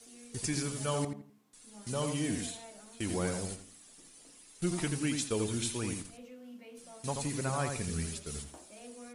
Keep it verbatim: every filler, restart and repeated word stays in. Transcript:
It is of no, no use, he wailed. Who can reach those who sleep? Not even I can reach them.